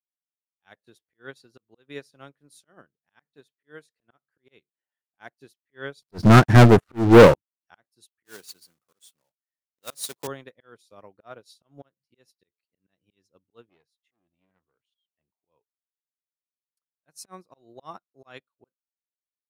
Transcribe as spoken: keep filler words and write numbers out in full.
Actus purus is oblivious and unconcerned. Actus purus cannot create. Actus purus does not have a free will. Actus purus is impersonal. Thus, according to Aristotle, God is somewhat deistic in that he is oblivious to the universe. End quote. That sounds a lot like what